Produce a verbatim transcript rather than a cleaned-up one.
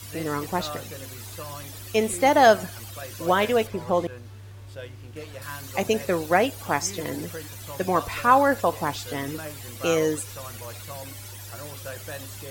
being the wrong question. Instead of, why do I keep holding? I think the right question, the more powerful question is,